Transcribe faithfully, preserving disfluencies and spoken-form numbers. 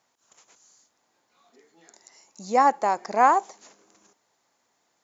я так рад